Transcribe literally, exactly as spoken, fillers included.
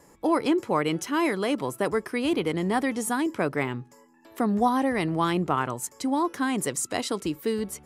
or import entire labels that were created in another design program. From water and wine bottles to all kinds of specialty foods,